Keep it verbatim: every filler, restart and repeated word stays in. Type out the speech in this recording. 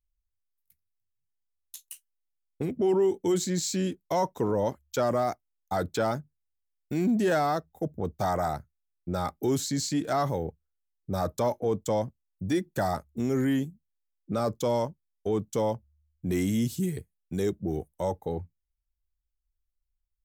Mkpụrụ osisi okra chara acha ndị a kụpụtara n'osisi ahụ na-atọ ụtọ dị ka nri na-atọ ụtọ n'ehihie na-ekpo ọkụ.